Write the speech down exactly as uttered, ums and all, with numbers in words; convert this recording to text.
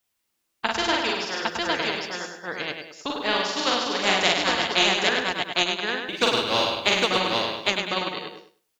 I feel like it was her. I feel like it was her, her ex. Who else? Who else would have that kind of anger, kind of anger, He killed a dog. He and killed a motive? dog. And motive.